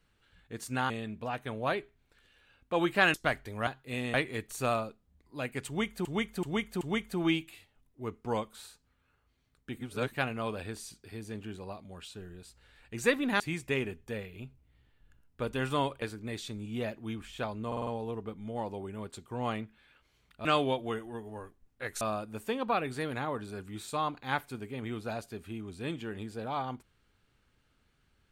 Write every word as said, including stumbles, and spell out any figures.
It's not in black and white, but we kind of expecting, right? And right? It's uh like it's week to week to week to week to week with Brooks, because they kind of know that his his injury is a lot more serious. Xavier Howard, he's day to day, but there's no designation yet. We shall know a little bit more, although we know it's a groin. I know what we're, we're, we're uh, the thing about Xavier Howard is that if you saw him after the game, he was asked if he was injured, and he said, "Oh, I'm."